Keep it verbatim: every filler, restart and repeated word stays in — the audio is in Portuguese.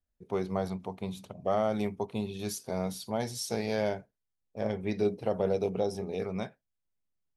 depois mais um pouquinho de trabalho e um pouquinho de descanso. Mas isso aí é, é a vida do trabalhador brasileiro, né?